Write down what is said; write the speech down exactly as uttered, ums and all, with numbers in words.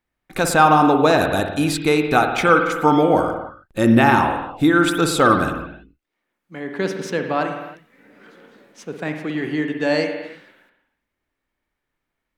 Check us out on the web at eastgate dot church for more. And now, here's the sermon. Merry Christmas, everybody. So thankful you're here today.